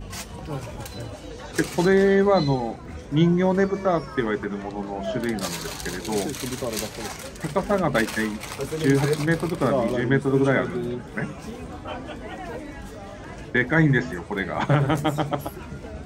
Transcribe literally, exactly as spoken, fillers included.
でこれはあの人形ねぶたって言われているものの種類なんですけれど、高さがだいたいじゅうはちメートルからにじゅうメートルぐらいあるんですね。でかいんですよ、これが。